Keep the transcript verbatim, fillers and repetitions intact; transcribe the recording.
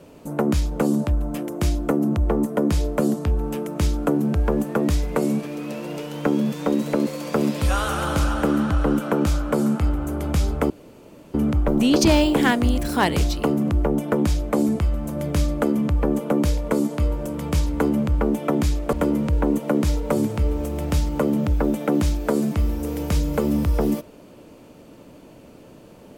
دیجی حمید خارجی.